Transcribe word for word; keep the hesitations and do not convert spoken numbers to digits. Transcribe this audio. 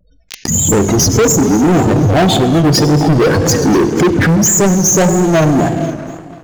Cette espèce est nommée en référence au nom de sa découverte, le Pecus sarisarianum.